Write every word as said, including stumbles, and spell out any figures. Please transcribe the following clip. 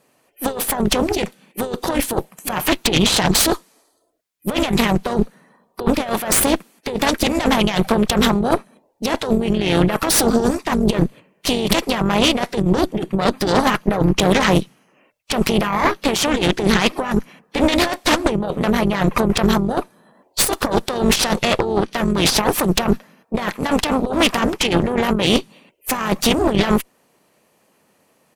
vừa phòng chống dịch, vừa khôi phục và phát triển sản xuất. Với ngành hàng tôm, cũng theo Vasep, từ tháng chín năm hai nghìn không trăm hai mươi mốt, giá tôm nguyên liệu đã có xu hướng tăng dần khi các nhà máy đã từng bước được mở cửa hoạt động trở lại. Trong khi đó, theo số liệu từ Hải quan, tính đến hết tháng mười một năm hai nghìn không trăm hai mươi mốt, xuất khẩu tôm sang e u tăng mười sáu phần trăm, đạt năm trăm bốn mươi tám triệu đô la Mỹ và chiếm mười lăm